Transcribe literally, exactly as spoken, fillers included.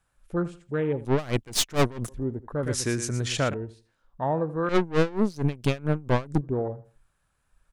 first ray of light that struggled through the crevices in the shutters, Oliver arose and again unbarred the door.